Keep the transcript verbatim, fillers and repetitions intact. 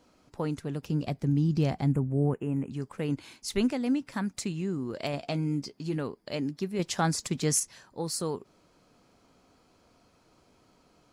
point, we're looking at the media and the war in Ukraine. Zwinka, let me come to you uh, and, you know, and give you a chance to just also